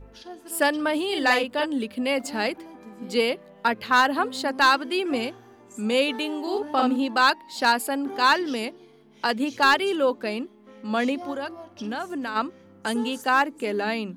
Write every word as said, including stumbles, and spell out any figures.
Sanamahi lichen लिखने छथि जे अठारहम शताब्दीमे मेइडिंगु पम्हीबाक शासनकालमे अधिकारी लोकनि मणिपुरक नव नाम अङ्गीकार कयलनि।